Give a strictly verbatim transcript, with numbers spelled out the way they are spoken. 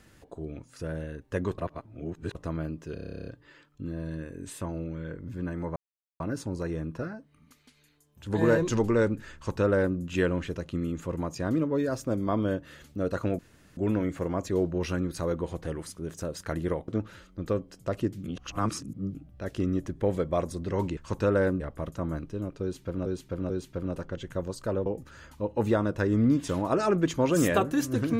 W te, tego trapa apartamenty są wynajmowane, są zajęte? Czy w ogóle, czy w ogóle hotele dzielą się takimi informacjami? No bo jasne, mamy taką ogólną informację o obłożeniu całego hotelu w, w, w skali roku. No to takie, takie nietypowe, bardzo drogie hotele i apartamenty, no to jest pewna, to jest pewna, to jest pewna taka ciekawostka, ale o, o, owiane tajemnicą, ale, ale być może nie. Statystyk